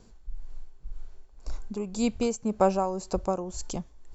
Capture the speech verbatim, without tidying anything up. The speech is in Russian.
другие песни пожалуйста по русски